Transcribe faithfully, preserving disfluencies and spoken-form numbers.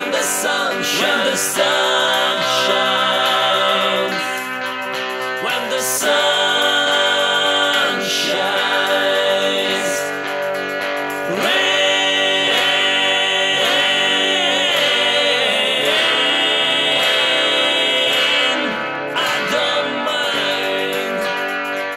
The sun shines. When the sun shines. When the sun shines. Rain. I don't mind.